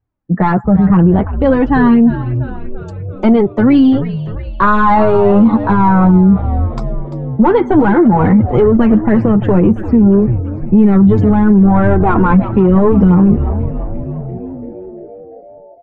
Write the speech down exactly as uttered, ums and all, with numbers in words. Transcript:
grass course and kind of be like filler time. And then three, I um, wanted to learn more. It was like a personal choice to, you know, just learn more about my field. Um,